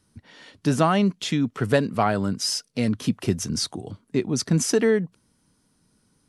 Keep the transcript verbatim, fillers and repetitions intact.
designed to prevent violence and keep kids in school. It was considered